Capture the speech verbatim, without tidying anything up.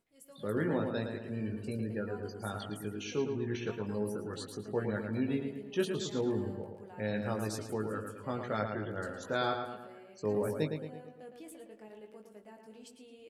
So I really want to thank the community who came together this past week because it showed leadership on those that were supporting our community just with snow removal and how they supported our contractors and our staff. So I think